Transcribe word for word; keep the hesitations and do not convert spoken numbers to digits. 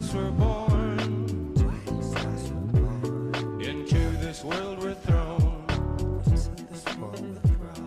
We're born into this world we're thrown.